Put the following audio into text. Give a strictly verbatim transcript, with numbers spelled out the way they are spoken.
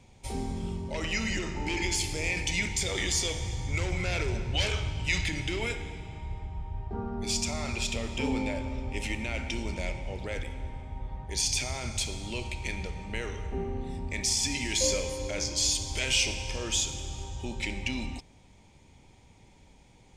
Are you your biggest fan? Do you tell yourself no matter what, you can do it? It's time to start doing that if you're not doing that already. It's time to look in the mirror and see yourself as a special person who can do